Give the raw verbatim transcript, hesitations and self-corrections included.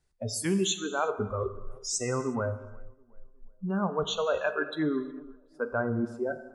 As soon as she was out of the boat, they sailed away. "Now what shall I ever do?" said Dionysia.